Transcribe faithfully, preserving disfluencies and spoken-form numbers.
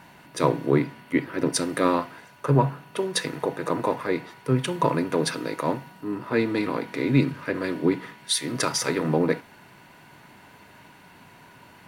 就會越喺度增加。佢話中情局嘅感覺係對中國領導層嚟講，唔係未來幾年係咪會選擇使用武力。